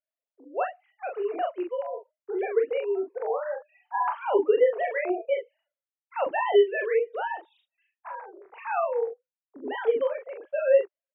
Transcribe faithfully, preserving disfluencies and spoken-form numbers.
What? How can you help people? From everything in the store? Uh, how good is every... How bad is every slash? Um, how... Well, people are saying so it's...